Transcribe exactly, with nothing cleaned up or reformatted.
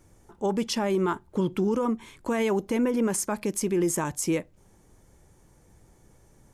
običajima, kulturom koja je u temeljima svake civilizacije.